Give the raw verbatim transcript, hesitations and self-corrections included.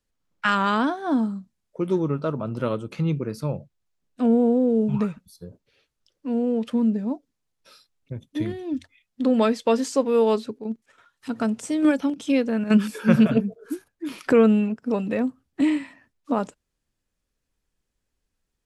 아, 콜드브루를 따로 만들어가지고 캐닙을 해서 오, 네. 먹었어요. 오, 좋은데요? 되게 음, 너무 맛있, 맛있어 보여가지고 약간 침을 삼키게 되는 그런 그건데요. 맞아.